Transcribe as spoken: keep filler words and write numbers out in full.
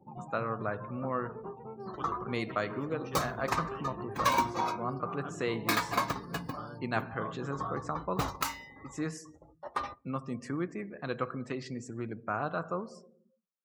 that are like more made by Google. I can't come up with a specific one, but let's say use in-app purchases, for example. It's just not intuitive, and the documentation is really bad at those.